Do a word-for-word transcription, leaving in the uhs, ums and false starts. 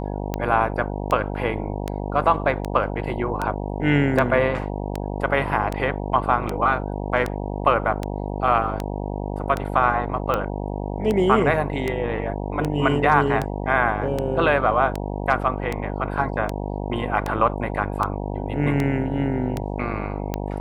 เวลาจะเปิดเพลงก็ต้องไปเปิดวิทยุครับจะไปจะไปหาเทปมาฟังหรือว่าไปเปิดแบบเอ่อ Spotify มาเปิดไม่มีฟังได้ทันทีอะไรเงี้ยมันมันยากฮะอ่าก็เลยแบบว่าการฟังเพลงเนี่ยค่อนข้างจะมีอรรถรสในการฟังอยู่นิดนึงอืม